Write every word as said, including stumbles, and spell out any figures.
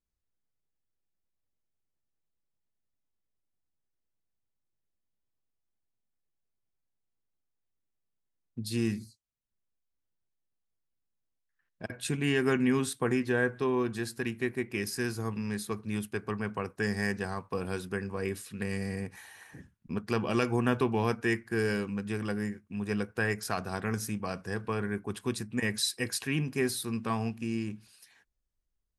जी। Actually अगर news पढ़ी जाए तो जिस तरीके के केसेस हम इस वक्त न्यूज़पेपर में पढ़ते हैं, जहां पर हस्बैंड वाइफ ने मतलब अलग होना तो बहुत एक अ, मुझे लगे मुझे लगता है एक साधारण सी बात है, पर कुछ कुछ इतने एक्स, एक्सट्रीम केस सुनता हूँ कि